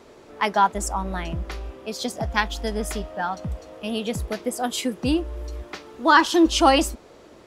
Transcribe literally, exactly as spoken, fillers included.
I got this online. It's just attached to the seatbelt and you just put this on Shopee. Wash and choice.